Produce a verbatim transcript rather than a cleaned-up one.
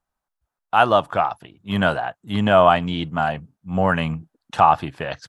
I love coffee. You know that. You know I need my morning coffee fix.